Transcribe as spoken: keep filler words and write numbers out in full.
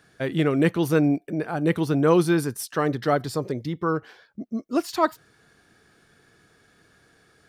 uh, you know, nickels and uh, nickels and noses. It's trying to drive to something deeper. Let's talk